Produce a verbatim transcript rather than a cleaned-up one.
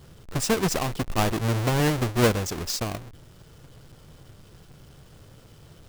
Cosette was occupied in admiring the wood as it was sawn.